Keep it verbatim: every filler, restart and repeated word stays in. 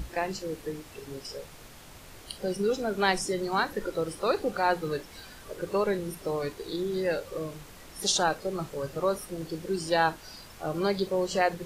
заканчивать родительство все. То есть нужно знать все нюансы, которые стоит указывать, а которые не стоит. И э, в США кто находится? Родственники, друзья. Многие получают